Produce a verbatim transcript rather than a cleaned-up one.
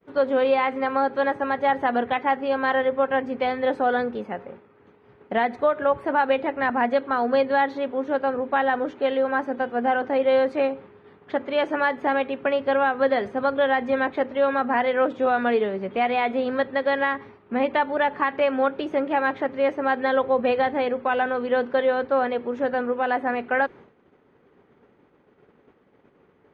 તો જોઈએ આજના મહત્વના સમાચાર સાબરકાંઠાથી અમારા રિપોર્ટર જીતેન્દ્ર સોલંકી સાથે। રાજકોટ લોકસભા બેઠકના ભાજપમાં ઉમેદવાર શ્રી પુરુષોત્તમ રૂપાલા મુશ્કેલીઓમાં સતત વધારો થઈ રહ્યો છે। ક્ષત્રિય સમાજ સામે ટિપ્પણી કરવા બદલ સમગ્ર રાજ્યમાં ક્ષત્રિયોમાં ભારે રોષ જોવા મળી રહ્યો છે। ત્યારે આજે હિંમતનગરના મહેતાપુરા ખાતે મોટી સંખ્યામાં ક્ષત્રિય સમાજના લોકો ભેગા થઈ રૂપાલાનો વિરોધ કર્યો હતો અને પુરુષોત્તમ રૂપાલા સામે કડક